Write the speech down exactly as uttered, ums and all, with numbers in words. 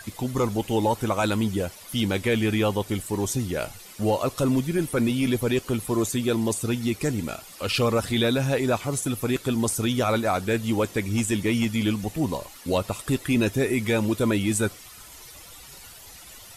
كبرى البطولات العالمية في مجال رياضة الفروسية. وألقى المدير الفني لفريق الفروسية المصري كلمة أشار خلالها إلى حرص الفريق المصري على الإعداد والتجهيز الجيد للبطولة وتحقيق نتائج متميزة